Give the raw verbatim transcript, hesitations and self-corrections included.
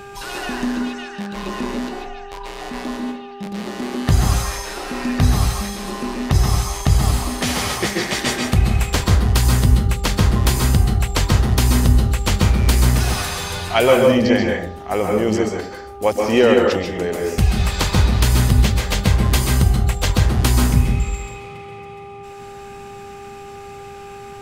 I love DJing, I love music. What's your dream playlist?